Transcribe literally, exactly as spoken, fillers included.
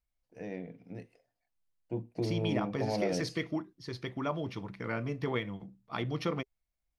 Eh, ¿tú, Sí, mira, tú pues es cómo lo que se ves? especula, se especula mucho porque realmente, bueno, hay mucho